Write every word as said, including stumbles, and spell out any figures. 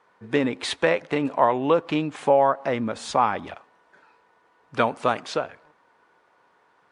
been expecting or looking for a Messiah? Don't think so.